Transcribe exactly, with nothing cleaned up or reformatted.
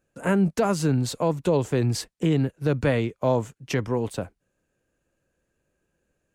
and dozens of dolphins in the Bay of Gibraltar.